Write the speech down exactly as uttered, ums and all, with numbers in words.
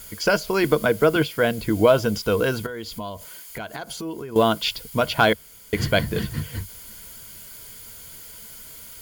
successfully, but my brother's friend, who was and still is very small, got absolutely launched much higher than expected.